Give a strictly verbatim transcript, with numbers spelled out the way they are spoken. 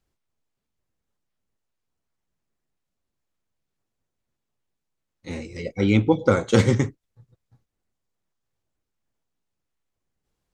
É, aí aí é importante.